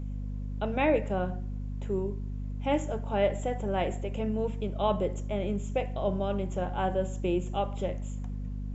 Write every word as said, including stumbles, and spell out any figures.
America too has acquired satellites that can move in orbit and inspect or monitor other space objects